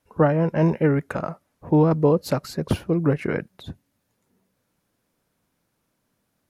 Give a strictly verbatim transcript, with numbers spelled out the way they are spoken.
Ryan and Erica, who are both successful graduates.